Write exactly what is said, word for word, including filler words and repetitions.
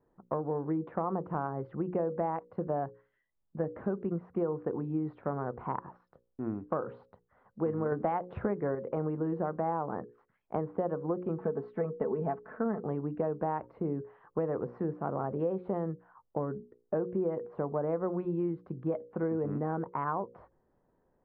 or we're re-traumatized, we go back to the the coping skills that we used from our past mm. first. When mm-hmm. we're that triggered and we lose our balance, instead of looking for the strength that we have currently, we go back to whether it was suicidal ideation or opiates or whatever we use to get through mm-hmm. and numb out